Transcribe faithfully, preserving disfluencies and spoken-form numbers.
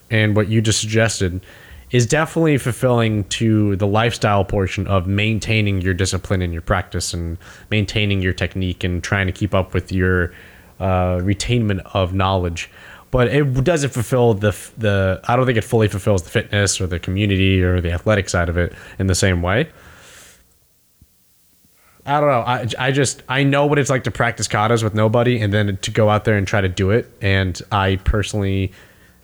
and what you just suggested is definitely fulfilling to the lifestyle portion of maintaining your discipline and your practice and maintaining your technique and trying to keep up with your uh, retainment of knowledge. But it doesn't fulfill the, the, I don't think it fully fulfills the fitness or the community or the athletic side of it in the same way. I don't know. I, I just, I know what it's like to practice katas with nobody and then to go out there and try to do it. And I personally